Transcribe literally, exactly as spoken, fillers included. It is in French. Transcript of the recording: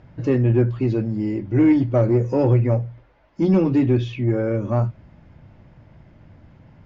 Centaines de prisonniers, bleuis par les horions, inondés de sueur.